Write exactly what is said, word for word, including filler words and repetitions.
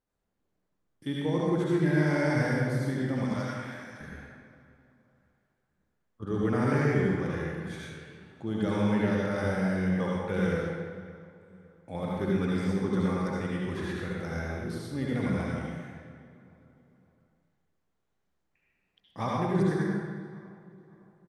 एक और कुछ भी नया आया है जिसमें एकदम मजा नहीं आया मुझे। रुग्णालय के ऊपर है कुछ। कोई गांव में जाता है डॉक्टर और फिर मरीजों को जमा करने की कोशिश करता है, उसमें इतना मजा नहीं है। आपने कुछ देखा?